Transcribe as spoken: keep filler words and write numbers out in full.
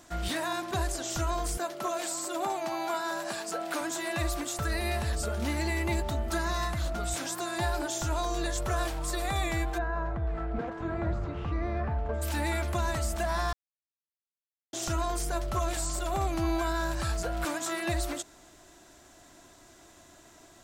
Я опять сошел с тобой с ума. Закончились мечты, звонили не туда. Но все, что я нашел, лишь про тебя. На твои стихи, пустые поезда. Сошел с тобой с ума. Закончились мечты.